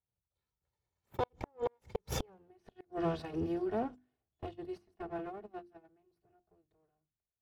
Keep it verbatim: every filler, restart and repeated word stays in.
Feta una descripció més rigorosa i lliure de judicis de valor dels elements d'una cultura.